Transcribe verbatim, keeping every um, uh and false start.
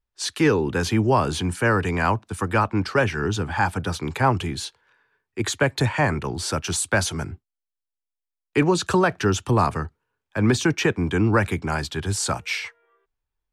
skilled as he was in ferreting out the forgotten treasures of half a dozen counties, expect to handle such a specimen. It was collector's palaver, and Mister Chittenden recognized it as such.